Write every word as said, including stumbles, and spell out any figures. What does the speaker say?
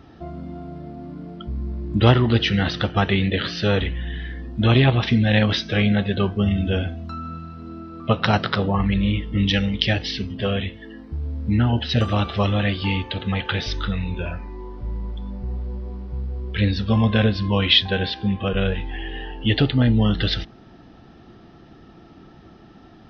Doar rugăciunea a scăpat de indexări, doar ea va fi mereu străină de dobândă. Păcat că oamenii, îngenunchiați sub dări, n-au observat valoarea ei tot mai crescândă. Prin zgomot de război și de răscumpărări, e tot mai multă să